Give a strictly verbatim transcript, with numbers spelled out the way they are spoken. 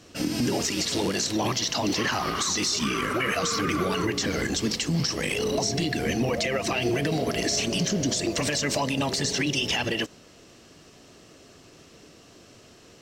Northeast Florida's largest haunted house. This year, Warehouse thirty-one returns with two trails, bigger and more terrifying rigor mortis, and introducing Professor Foggy Knox's three D cabinet of